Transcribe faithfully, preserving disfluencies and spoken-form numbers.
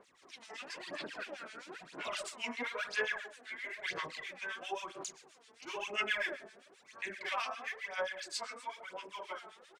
जो उन्होंने इनका है कि आए संतों में बंदों में